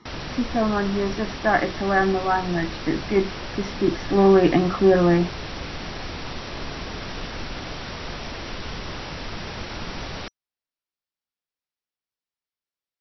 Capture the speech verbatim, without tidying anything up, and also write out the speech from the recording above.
To someone who has just started to learn the language, it's good to speak slowly and clearly.